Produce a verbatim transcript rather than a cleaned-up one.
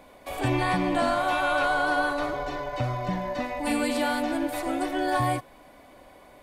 Fernando, we were young and full of life.